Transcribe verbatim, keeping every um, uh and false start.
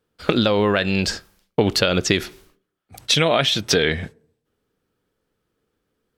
lower end alternative. Do you know what I should do?